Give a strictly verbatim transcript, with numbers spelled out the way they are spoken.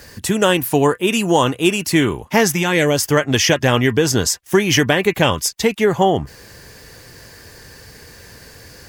two nine four, eight one eight two. Has the I R S threatened to shut down your business, freeze your bank accounts, take your home?